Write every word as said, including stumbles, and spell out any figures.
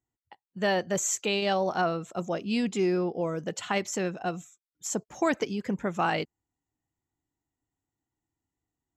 the the scale of of what you do or the types of of support that you can provide